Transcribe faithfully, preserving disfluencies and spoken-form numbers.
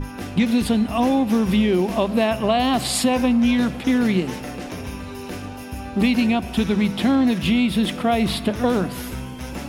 gives us an overview of that last seven-year period leading up to the return of Jesus Christ to earth.